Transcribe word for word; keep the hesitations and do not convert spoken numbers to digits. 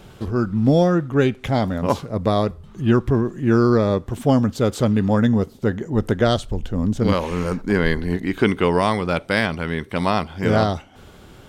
I've heard more great comments oh. about your per, your uh, performance that Sunday morning with the with the gospel tunes. And well, I mean, you couldn't go wrong with that band. I mean, come on. You yeah. know.